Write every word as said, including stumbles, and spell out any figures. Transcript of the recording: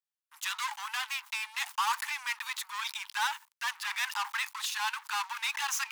ਜਦੋਂ ਉਹਨਾਂ ਦੀ ਟੀਮ ਨੇ ਆਖਰੀ ਮਿੰਟ ਵਿੱਚ ਗੋਲ ਕੀਤਾ ਤਾਂ ਜਗਨ ਆਪਣੇ ਉਤਸ਼ਾਹ ਨੂੰ ਕਾਬੂ ਨਹੀਂ ਕਰ ਸਕਿਆ।